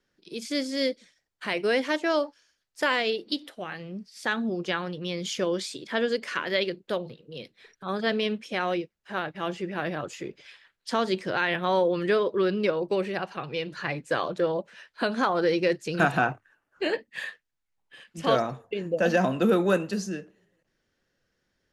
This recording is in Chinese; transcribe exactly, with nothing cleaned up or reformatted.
一次是海龟，它就在一团珊瑚礁里面休息，它就是卡在一个洞里面，然后在那边飘飘来飘去，飘来飘去，超级可爱。然后我们就轮流过去它旁边拍照，就很好的一个景点。对啊，大家好像都会问，就是